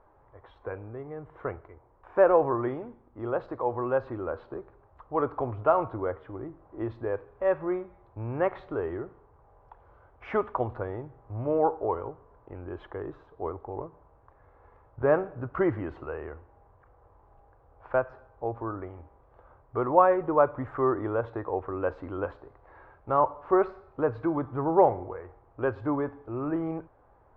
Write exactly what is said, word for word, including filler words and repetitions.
extending and shrinking. Fat over lean, elastic over less elastic. What it comes down to actually is that every next layer should contain more oil, in this case oil color, than the previous layer. Fat over lean. But why do I prefer elastic over less elastic? Now first let's do it the wrong way. Let's do it lean